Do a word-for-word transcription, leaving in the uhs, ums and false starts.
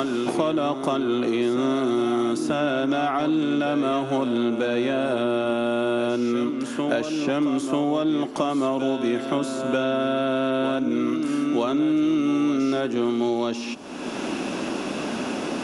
خلق الإنسان علمه البيان الشمس والقمر بحسبان والنجم والشمس